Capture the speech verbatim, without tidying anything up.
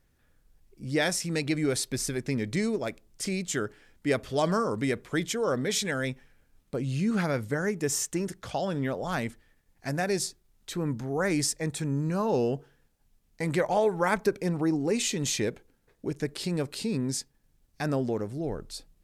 Yes, he may give you a specific thing to do, like teach or be a plumber or be a preacher or a missionary, but you have a very distinct calling in your life, and that is to embrace and to know and get all wrapped up in relationship with the King of Kings and the Lord of Lords.